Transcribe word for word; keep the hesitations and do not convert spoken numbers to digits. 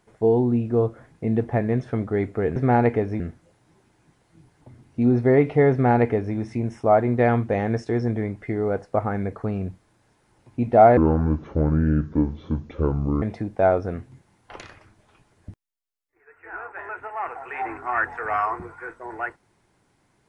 full legal independence from Great Britain. Charismatic as he He was very charismatic as he was seen sliding down banisters and doing pirouettes behind the Queen. He died on the twenty-eighth of September in two thousand. There's a lot of bleeding hearts around who just don't like